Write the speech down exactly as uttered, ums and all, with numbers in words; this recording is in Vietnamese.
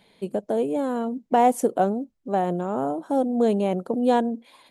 thì có tới uh, ba xưởng và nó hơn mười ngàn công nhân.